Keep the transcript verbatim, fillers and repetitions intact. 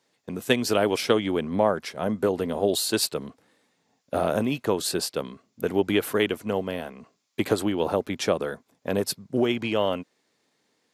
And the things that I will show you in March, I'm building a whole system, uh, an ecosystem that will be afraid of no man, because we will help each other. And it's way beyond